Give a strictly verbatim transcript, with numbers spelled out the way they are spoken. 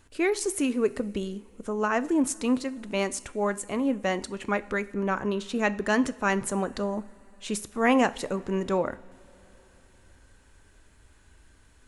Curious to see who it could be, with a lively instinctive advance towards any event which might break the monotony she had begun to find somewhat dull, she sprang up to open the door.